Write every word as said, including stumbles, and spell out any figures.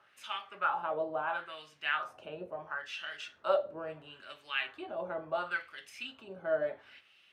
talked about how a lot of those doubts came from her church upbringing of, like, you know, her mother critiquing her.